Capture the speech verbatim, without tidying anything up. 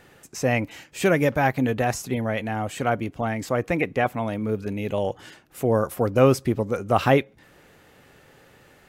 saying, should I get back into Destiny right now? Should I be playing? So I think it definitely moved the needle for, for those people. The, the hype